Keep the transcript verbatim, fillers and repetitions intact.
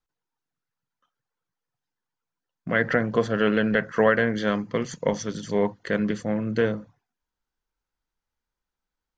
Maitrenko settled in Detroit and examples of his work can be found there.